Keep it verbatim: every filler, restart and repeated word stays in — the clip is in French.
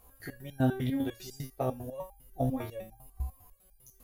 culmine à un million de visites par mois en moyenne.